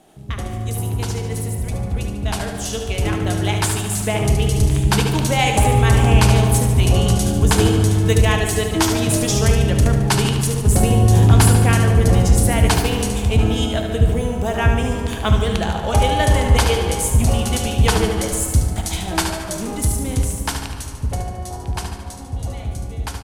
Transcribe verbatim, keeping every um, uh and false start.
You see, in Genesis three three, the earth shook and out the black sea spat me. Nickel bags in my hand, El to the E was me. The goddess of the trees, fish rain, the purple leaves, it was me. I'm some kind of religious addict fiend, in need of the green, but I mean, I'm realer or iller than the illest. You need to be your realist.